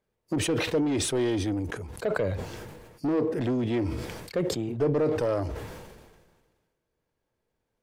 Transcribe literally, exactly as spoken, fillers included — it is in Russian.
Ну, все-таки там есть своя изюминка. Какая? Ну, вот люди. Какие? Доброта.